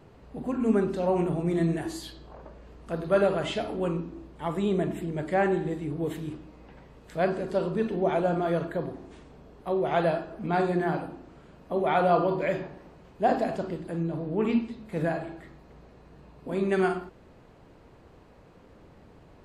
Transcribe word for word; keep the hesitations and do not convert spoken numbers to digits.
وكل من ترونه من الناس قد بلغ شأوا عظيما في المكان الذي هو فيه، فأنت تغبطه على ما يركبه أو على ما يناله أو على وضعه، لا تعتقد أنه ولد كذلك، وإنما